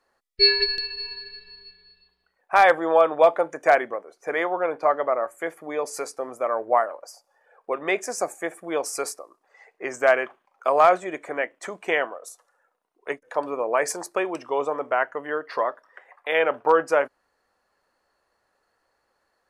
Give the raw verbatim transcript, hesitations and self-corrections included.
Hi everyone, welcome to Taddy Brothers. Today we're going to talk about our fifth wheel systems that are wireless. What makes this a fifth wheel system is that it allows you to connect two cameras. It comes with a license plate which goes on the back of your truck and a bird's eye.